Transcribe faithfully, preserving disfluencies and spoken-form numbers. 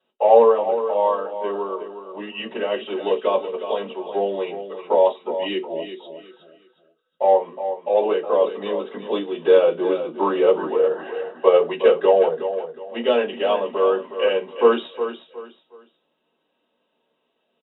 all around the car, there were, we, you could actually look up and the flames were rolling across the vehicles, um, all the way across. I mean, it was completely dead. There was debris everywhere, but we kept going. We got into Gatlinburg, and first, first, first,